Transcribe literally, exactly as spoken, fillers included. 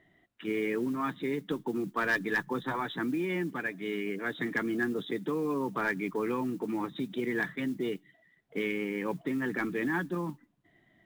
que uno hace esto como para que las cosas vayan bien, para que vayan caminándose todo, para que Colón, como así quiere la gente, eh, obtenga el campeonato.